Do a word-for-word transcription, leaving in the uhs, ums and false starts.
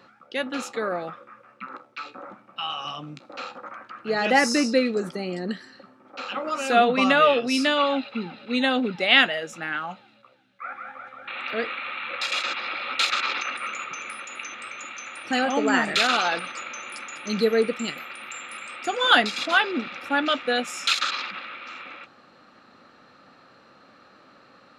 Get this girl. Um. Yeah, guess... that big baby was Dan. I don't want to. So know who we Bob know is. we know who we know who Dan is now. Right. Climb up oh the ladder. Oh my god! And get ready to panic. Come on, climb, climb up this.